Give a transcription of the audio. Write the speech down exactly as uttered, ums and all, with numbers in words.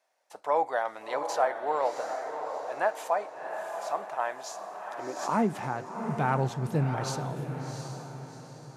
the program and the outside world, and, and that fight sometimes... I mean, I've had battles within myself.